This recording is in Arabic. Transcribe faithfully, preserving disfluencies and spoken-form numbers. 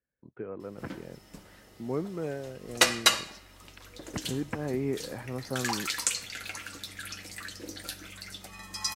المنطقة اللي أنا فيها يعني. المهم يعني ابتديت بقى إيه، إحنا مثلًا